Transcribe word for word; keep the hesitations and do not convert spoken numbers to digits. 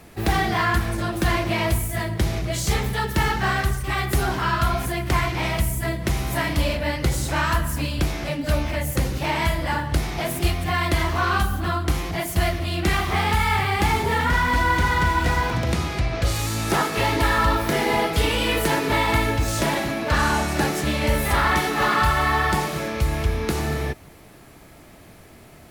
Verlacht und vergessen, geschimpft und verbannt, kein Zuhause, kein Essen. Sein Leben ist schwarz wie im dunkelsten Keller. Es gibt keine Hoffnung, es wird nie mehr heller. Doch genau für diese Menschen baut Gott hier sein Reich.